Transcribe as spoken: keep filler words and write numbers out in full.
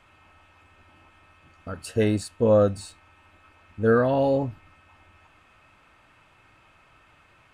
our taste buds, they're all